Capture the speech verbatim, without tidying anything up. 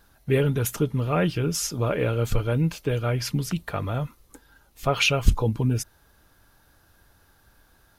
Während des Dritten Reiches war er Referent der Reichsmusikkammer, Fachschaft Komponist.